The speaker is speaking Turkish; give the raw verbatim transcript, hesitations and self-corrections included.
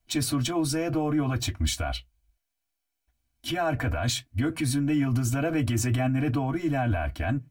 cesurca uzaya doğru yola çıkmışlar. İki arkadaş, gökyüzünde yıldızlara ve gezegenlere doğru ilerlerken,